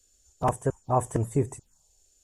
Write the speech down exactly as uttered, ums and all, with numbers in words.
After fifty